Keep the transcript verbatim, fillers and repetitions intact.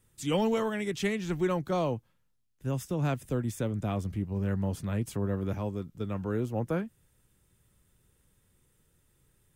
It's the only way we're going to get change is if we don't go. They'll still have thirty-seven thousand people there most nights or whatever the hell the, the number is, won't they?